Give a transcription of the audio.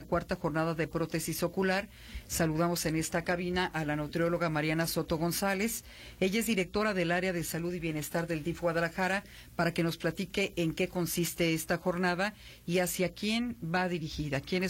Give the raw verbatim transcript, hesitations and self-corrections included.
cuarta jornada de prótesis ocular. Saludamos en esta cabina a la nutrióloga Mariana Soto González. Ella es directora del área de salud y bienestar del D I F Guadalajara, para que nos platique en qué consiste esta jornada y hacia quién va dirigida, quiénes